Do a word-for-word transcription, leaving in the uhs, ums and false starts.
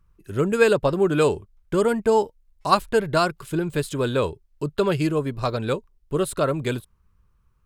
రెండువేల పదమూడులో Toronto after dark film ఫెస్టివల్లో ఉత్తమ హీరో విభాగంలో పురస్కారం గెలుచుకున్నారు.